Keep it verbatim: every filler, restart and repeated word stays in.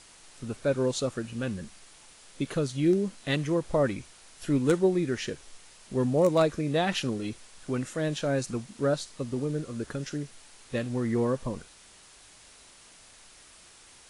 for the federal suffrage amendment, because you and your party, through liberal leadership, were more likely nationally to enfranchise the rest of the women of the country than were your opponents.